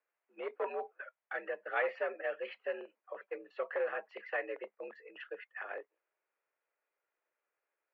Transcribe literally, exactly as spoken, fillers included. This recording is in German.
Nepomuk an der Dreisam errichten. Auf dem Sockel hat sich seine Widmungsinschrift erhalten.